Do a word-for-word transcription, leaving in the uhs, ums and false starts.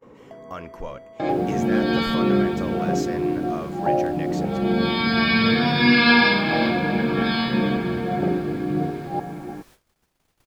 unquote. Is that the fundamental lesson of Richard Nixon's?